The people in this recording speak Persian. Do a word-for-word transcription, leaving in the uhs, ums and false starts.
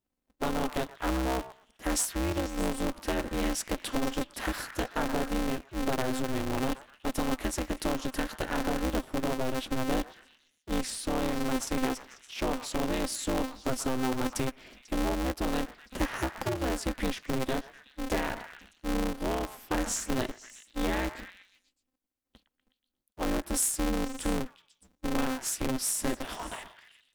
مناطق، اما تصویر بزرگتری است که تاج تخت ابدی بر از او میماند و تنها کسی که تاج تخت ابدی را خدا برش میده عیسی مسیح است، شاهزاده صلح و سلامتی که ما میتونیم تحقق از این پیشگویی را در لوقا فصل یک آیات سی و دو و سی و سه بخوانیم.